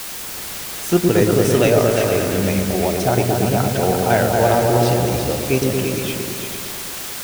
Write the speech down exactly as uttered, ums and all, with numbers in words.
斯普雷特斯维尔是位于美国加利福尼亚州埃尔多拉多县的一个非建制地区。